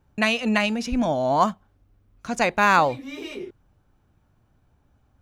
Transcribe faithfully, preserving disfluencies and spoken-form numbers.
ไนท์ไนท์ไม่ใช่หมอเข้าใจเปล่า